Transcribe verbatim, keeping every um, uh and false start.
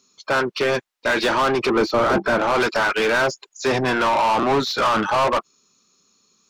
گفتند که در جهانی که به سرعت در حال تغییر است، ذهن نوآموز آنها